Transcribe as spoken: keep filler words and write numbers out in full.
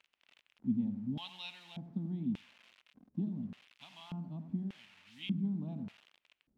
We have one letter left to read. Dylan, come on up here and read your letter.